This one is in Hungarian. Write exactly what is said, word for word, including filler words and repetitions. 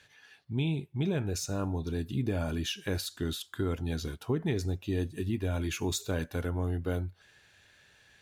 Mi, mi lenne számodra egy ideális eszköz környezet? Hogy néz neki egy, egy ideális osztályterem, amiben